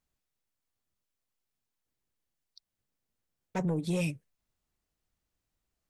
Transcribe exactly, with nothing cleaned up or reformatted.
là màu vàng.